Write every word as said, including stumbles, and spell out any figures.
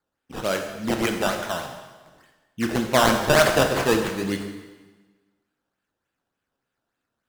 site, medium dot com. You can find past episodes of the week